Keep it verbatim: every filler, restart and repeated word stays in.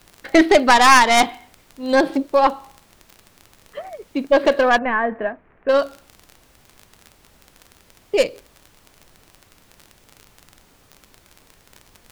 Questa è barare. Non si può. Ti tocca trovarne altra. Go. Sì.